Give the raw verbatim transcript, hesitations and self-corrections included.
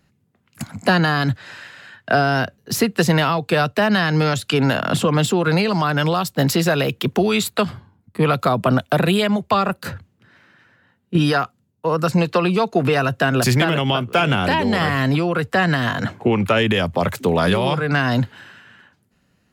tänään. Sitten sinne aukeaa tänään myöskin Suomen suurin ilmainen lasten sisäleikkipuisto, Kyläkaupan Riemupark. Ja ootas, nyt oli joku vielä tällä. Siis nimenomaan tällä, tänään Tänään, juuri. juuri tänään. Kun tämä Ideapark tulee, joo. Juuri näin.